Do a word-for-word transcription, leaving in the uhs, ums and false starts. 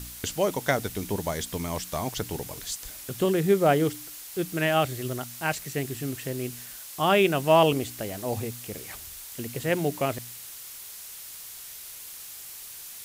Voiko käytetyn turvaistuimen ostaa? Onko se turvallista? No, tuo oli hyvä just. Nyt menee aasinsiltana äskeiseen kysymykseen, niin aina valmistajan ohjekirja. Eli sen mukaan se